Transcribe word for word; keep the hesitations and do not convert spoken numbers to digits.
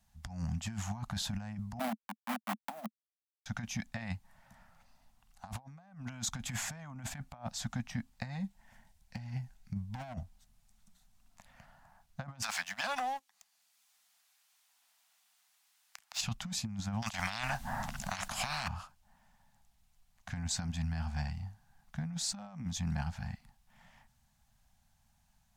bon. Dieu voit que cela est bon. Ce que tu es, avant même de ce que tu fais ou ne fais pas, ce que tu es est bon. Eh bien, ça fait du bien, non? Surtout si nous avons du mal à croire que nous sommes une merveille, que nous sommes une merveille.